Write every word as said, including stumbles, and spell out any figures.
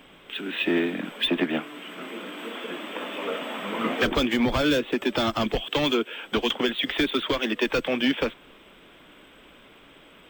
C'est, c'était bien. D'un point de vue moral, c'était un, important de, de retrouver le succès ce soir. Il était attendu face